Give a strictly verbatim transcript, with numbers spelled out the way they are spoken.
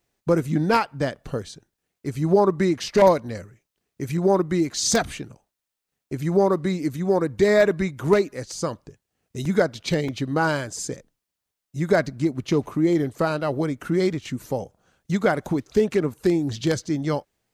But if you're not that person, if you want to be extraordinary, if you want to be exceptional, if you want to be, if you want to dare to be great at something, then you got to change your mindset. You got to get with your creator and find out what he created you for. You got to quit thinking of things just in your